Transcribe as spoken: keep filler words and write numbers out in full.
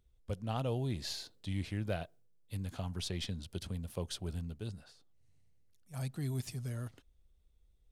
But not always do you hear that in the conversations between the folks within the business. Yeah, I agree with you there.